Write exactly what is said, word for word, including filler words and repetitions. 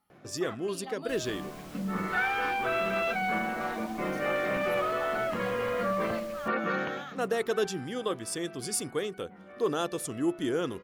Zia Música Brejeiro. Na década de mil novecentos e cinquenta, Donato assumiu o piano